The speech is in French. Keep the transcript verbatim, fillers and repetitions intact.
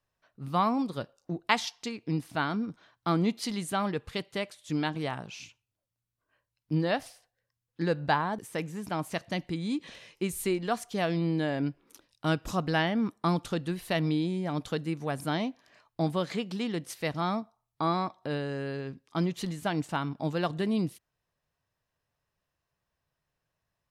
Vendre ou acheter une femme en utilisant le prétexte du mariage. neuf. Le bad, ça existe dans certains pays et c'est lorsqu'il y a une, un problème entre deux familles, entre des voisins, on va régler le différend en, euh, en utilisant une femme. On va leur donner une